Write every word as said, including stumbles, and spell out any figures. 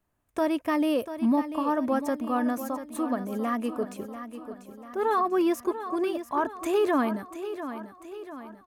तरिकाले म कर बचत गर्न सक्छु भन्ने लागेको थियो, तर अब यसको कुनै अर्थै रहेन।